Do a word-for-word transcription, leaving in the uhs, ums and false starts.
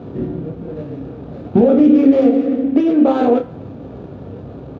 मोदी जी ने तीन बार